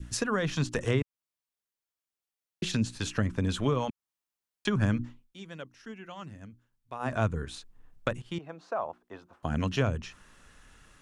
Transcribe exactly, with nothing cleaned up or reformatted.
considerations to aid to strengthen his will to him, even obtruded on him by others. But he himself is the final judge.